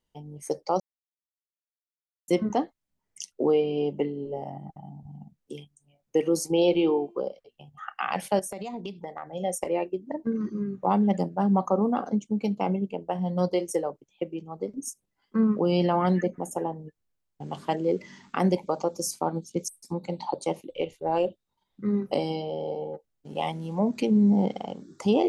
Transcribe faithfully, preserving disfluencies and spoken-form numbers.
يعني في الطاسة مم. زبدة وبال يعني بالروزماري، ويعني عارفة سريعة جدا، عمايلها سريعة جدا. مم. وعاملة جنبها مكرونة، انت ممكن تعملي جنبها نودلز لو بتحبي نودلز. مم. ولو عندك مثلا مخلل، عندك بطاطس فارم فريتس ممكن تحطيها في الاير فراير. مم. آه يعني ممكن، تهيألي